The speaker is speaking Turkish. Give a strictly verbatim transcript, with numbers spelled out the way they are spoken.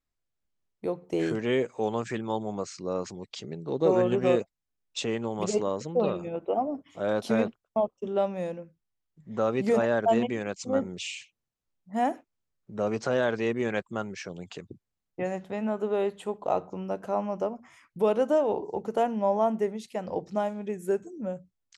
Yok değil. Fury onun filmi olmaması lazım. O kimin de? O da ünlü Doğru doğru. bir şeyin olması Brad Pitt lazım da. oynuyordu ama Evet, kimin evet. hatırlamıyorum. David Ayer diye bir Yönetmenliği yönetmenmiş. he? David Ayer diye bir yönetmenmiş onunki. Yönetmenin adı böyle çok aklımda kalmadı ama bu arada o, o kadar Nolan demişken Oppenheimer'ı izledin mi?